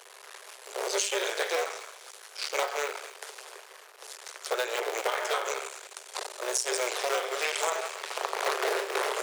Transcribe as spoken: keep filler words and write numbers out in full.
Also schnell den Deckel schnappen, kann dann hier oben beiklappen. Und jetzt hier so ein cooler Bügel dran.